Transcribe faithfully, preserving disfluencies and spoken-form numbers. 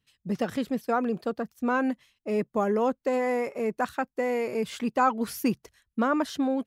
בתרחיש מסוים למצוא את עצמן פועלות תחת שליטה רוסית. מה המשמעות